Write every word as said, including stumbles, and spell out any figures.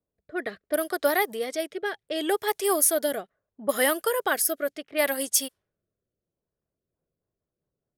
ପାର୍ଥ ଡାକ୍ତରଙ୍କ ଦ୍ୱାରା ଦିଆଯାଇଥିବା ଏଲୋପାଥି ଔଷଧର ଭୟଙ୍କର ପାର୍ଶ୍ୱ ପ୍ରତିକ୍ରିୟା ରହିଛି।